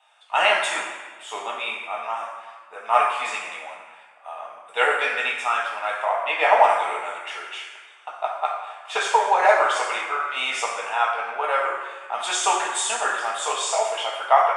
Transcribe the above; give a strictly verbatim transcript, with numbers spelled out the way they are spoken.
I am too. So let me, I'm not, I'm not accusing anyone. Um, but there have been many times when I thought, maybe I want to go to another church. Just for whatever. Somebody hurt me, something happened, whatever. I'm just so consumed because I'm so selfish. I forgot that